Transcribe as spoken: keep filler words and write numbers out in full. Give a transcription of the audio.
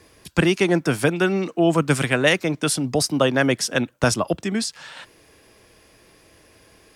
besprekingen te vinden over de vergelijking tussen Boston Dynamics en Tesla Optimus.